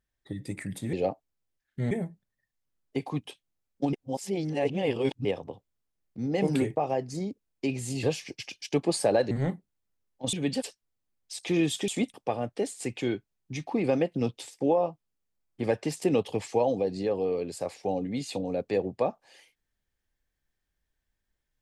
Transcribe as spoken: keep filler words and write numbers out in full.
Tu étais cultivé? déjà. Mmh. Hein. Écoute, on est commencé et reperdre. Même le Ok. paradis exige. Je, je- je te pose ça là. des- Mhm. Ensuite, je veux dire, ce que ce que suite par un test, c'est que du coup, il va mettre notre foi, il va tester notre foi, on va dire euh, sa foi en lui, si on la perd ou pas.